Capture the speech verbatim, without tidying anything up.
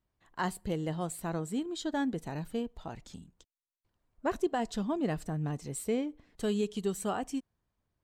از پله ها سرازیر می شدن به طرف پارکینگ. وقتی بچه ها می رفتن مدرسه تا یکی دو ساعتی